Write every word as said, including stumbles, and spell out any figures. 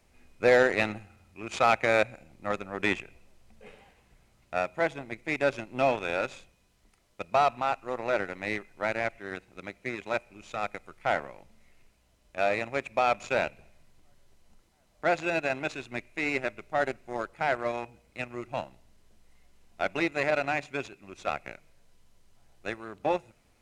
there in Lusaka, Northern Rhodesia. Uh, President McPhee doesn't know this, but Bob Mott wrote a letter to me right after the McPhees left Lusaka for Cairo, uh, in which Bob said, President and Missus McPhee have departed for Cairo en route home. I believe they had a nice visit in Lusaka. They were both